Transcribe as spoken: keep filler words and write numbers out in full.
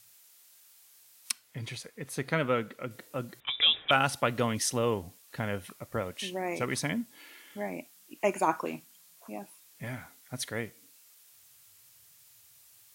Interesting. It's a kind of a, a, a fast by going slow kind of approach. Right. Is that what you're saying? Right. Exactly. Yes. Yeah, that's great.